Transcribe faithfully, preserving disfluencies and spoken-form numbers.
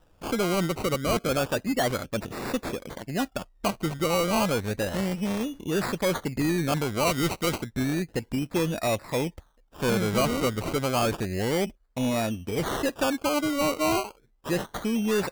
So the one looks at America and I was like, you guys are a bunch of shit-shows. Like, what the fuck is going on over there? Mm-hmm. You're supposed to be, number one, you're supposed to be the beacon of hope for mm-hmm. the rest of the civilized world. And this shit's unfolding right now? Just two years